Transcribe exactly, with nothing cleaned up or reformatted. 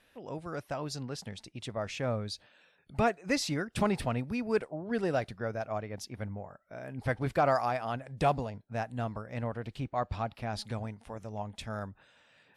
over a thousand listeners to each of our shows. But this year, twenty twenty, we would really like to grow that audience even more. Uh, in fact, we've got our eye on doubling that number in order to keep our podcast going for the long term.